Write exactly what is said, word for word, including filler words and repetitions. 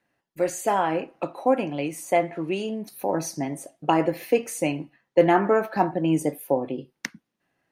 Versailles accordingly sent reinforcements by the fixing the number of companies at forty.